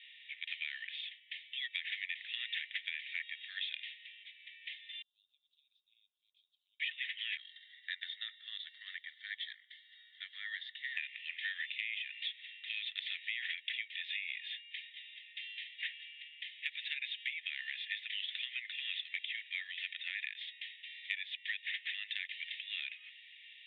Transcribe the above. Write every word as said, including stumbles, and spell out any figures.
It is spread through contact with blood.